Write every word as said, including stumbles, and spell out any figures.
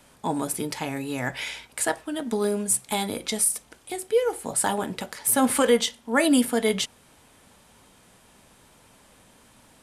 almost the entire year, except when it blooms, and it just is beautiful. So I went and took some footage, rainy footage.